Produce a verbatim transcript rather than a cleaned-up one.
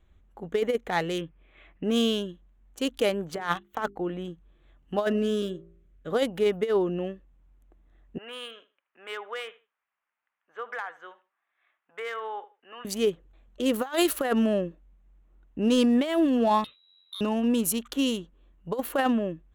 kupede kale ni tikenja fakoli moni regebe onu ni mewe zoblazo beo nuvie ivarifuemu ni mewan nu miziki bofuemu